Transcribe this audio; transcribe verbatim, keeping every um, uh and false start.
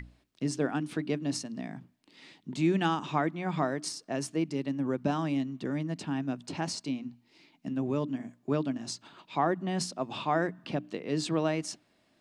Is there unforgiveness in there? Do not harden your hearts as they did in the rebellion during the time of testing in the wilderness. Hardness of heart kept the Israelites